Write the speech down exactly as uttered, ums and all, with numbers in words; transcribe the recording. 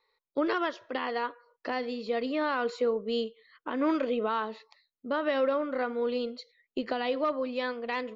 Una vesprada, que digeria el seu vi en un ribàs, va veure uns remolins i que l'aigua bullia en grans